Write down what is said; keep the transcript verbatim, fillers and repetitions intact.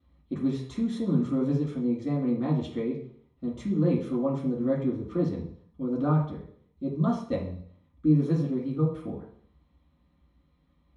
It was too soon for a visit from the examining magistrate, and too late for one from the director of the prison, or the doctor. It must, then, be the visitor he hoped for.